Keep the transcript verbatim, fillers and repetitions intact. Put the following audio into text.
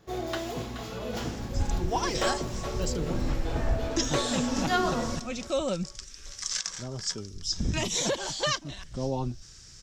Wire? That's a one. No. What do you call them? Relatives. Go on.